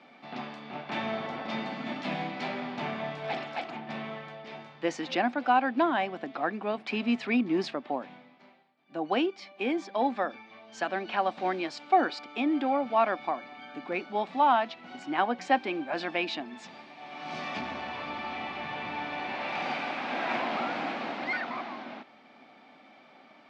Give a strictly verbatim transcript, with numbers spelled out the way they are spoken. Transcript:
This is Jennifer Goddard-Nye with the Garden Grove T V three News Report. The wait is over. Southern California's first indoor water park, the Great Wolf Lodge, is now accepting reservations.